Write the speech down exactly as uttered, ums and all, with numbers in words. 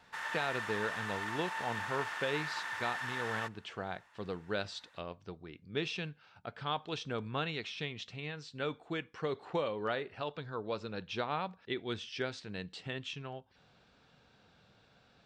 Out of there, and the look on her face got me around the track for the rest of the week. Mission accomplished. No money exchanged hands, no quid pro quo, right? Helping her wasn't a job. It was just an intentional